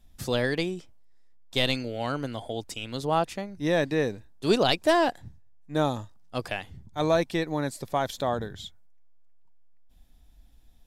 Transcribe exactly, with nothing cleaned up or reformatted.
Flaherty getting warm and the whole team was watching? Yeah, it did. Do we like that? No. Okay. I like it when it's the five starters.